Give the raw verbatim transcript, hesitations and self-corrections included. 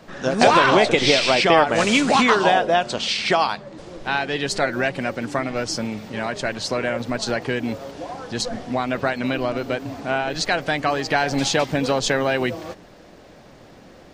That's wow. a wicked hit right shot. there, man. When you wow. hear that, that's a shot. Uh, they just started wrecking up in front of us, and you know I tried to slow down as much as I could, and just wound up right in the middle of it. But I uh, just got to thank all these guys in the Shell Pennzoil Chevrolet. We